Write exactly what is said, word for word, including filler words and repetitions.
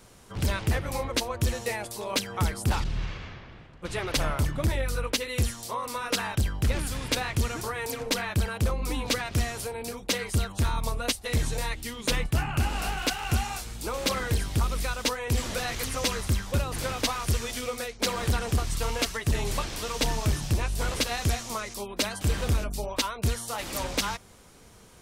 Now everyone report to the dance floor. Alright, stop. Pajama time. Come here, little kitties, on my lap. Guess who's back with a brand new rap? And I don't mean rap as in a new case of child molestation accusation. No worries, Papa's got a brand new bag of toys. What else could I possibly do to make noise? I done touched on everything but little boys. And that's not a stab at Michael, that's just a metaphor. I'm just psycho. I